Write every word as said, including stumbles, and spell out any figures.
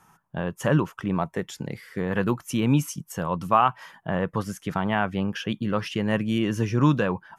celów klimatycznych, redukcji emisji C O dwa, pozyskiwania większej ilości energii ze źródeł